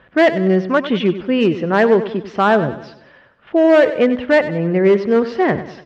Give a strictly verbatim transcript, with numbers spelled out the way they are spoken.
Threaten as much as you please, and I will keep silence, for in threatening there is no sense.